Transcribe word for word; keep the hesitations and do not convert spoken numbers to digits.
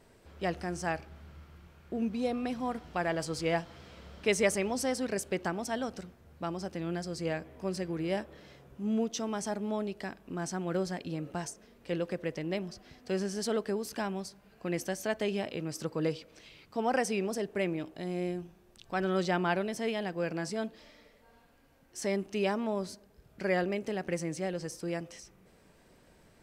y alcanzar un bien mejor para la sociedad, que si hacemos eso y respetamos al otro, vamos a tener una sociedad con seguridad mucho más armónica, más amorosa y en paz, que es lo que pretendemos. Entonces eso es lo que buscamos con esta estrategia en nuestro colegio. ¿Cómo recibimos el premio? Eh, cuando nos llamaron ese día en la gobernación, sentíamos realmente la presencia de los estudiantes.